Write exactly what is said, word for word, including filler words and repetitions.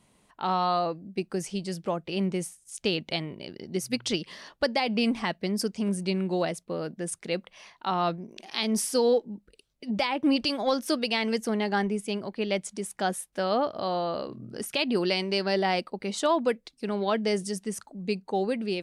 uh, because he just brought in this state and this victory. But that didn't happen. So things didn't go as per the script. Um, and so that meeting also began with Sonia Gandhi saying, okay, let's discuss the uh, schedule. And they were like, okay, sure. But you know what? There's just this big COVID wave